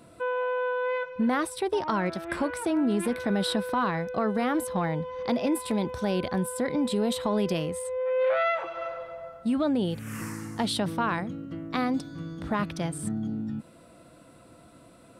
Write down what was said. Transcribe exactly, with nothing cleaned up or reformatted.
Master the art of coaxing music from a shofar or ram's horn, an instrument played on certain Jewish holy days. You will need a shofar and practice.